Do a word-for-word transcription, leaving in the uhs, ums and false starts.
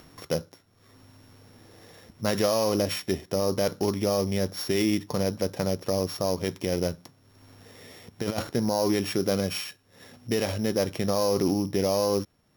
افتد. مجالش ده تا در عریانیت سیر کند و تنت را صاحب گردد. به وقت مایل شدنش برهنه در کنار او دراز